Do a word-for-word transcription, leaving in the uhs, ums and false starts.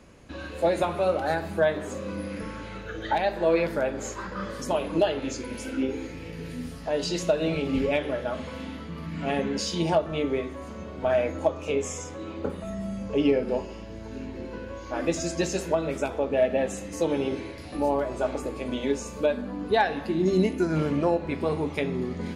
For example, I have friends. I have lawyer friends. It's not not in this university. And she's studying in U M right now. And she helped me with my court case a year ago. Uh, this is this is one example. There, there's so many more examples that can be used. But yeah, you, can, you need to know people who can